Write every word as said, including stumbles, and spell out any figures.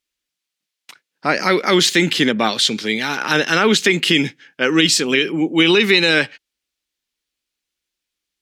I, I, I was thinking about something, I, and I was thinking uh, recently, we live in a